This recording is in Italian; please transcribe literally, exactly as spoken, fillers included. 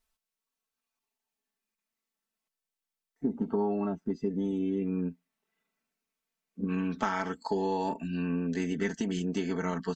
Sì, tipo una specie di mm, mm, parco mm, dei divertimenti che però al posto